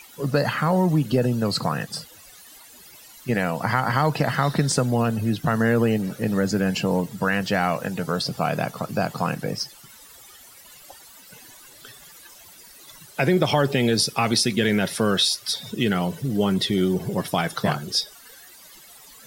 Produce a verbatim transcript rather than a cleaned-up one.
but how are we getting those clients? You know, how how can how can someone who's primarily in, in residential branch out and diversify that that client base? I think the hard thing is obviously getting that first, you know, one, two, or five clients.